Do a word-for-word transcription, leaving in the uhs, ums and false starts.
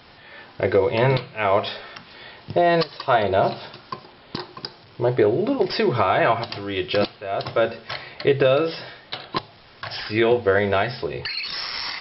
I go in, out, and it's high enough. Might be a little too high, I'll have to readjust that, but it does seal very nicely.